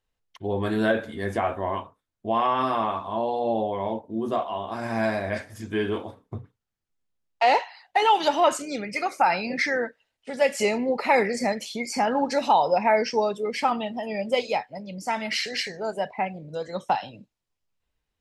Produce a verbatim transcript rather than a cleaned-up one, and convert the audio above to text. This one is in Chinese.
我们就在底下假装哇哦，然后鼓掌，哎，就这种。哎哎，那我比较好奇，你们这个反应是就是在节目开始之前提前录制好的，还是说就是上面他那人在演着，你们下面实时的在拍你们的这个反应？